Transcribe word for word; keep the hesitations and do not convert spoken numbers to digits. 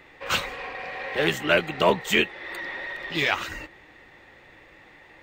Tastes like dog shit. Yeah.